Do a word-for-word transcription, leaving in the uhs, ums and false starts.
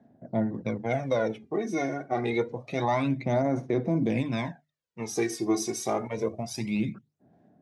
É verdade. Pois é, amiga, porque lá em casa eu também, né? Não sei se você sabe, mas eu consegui.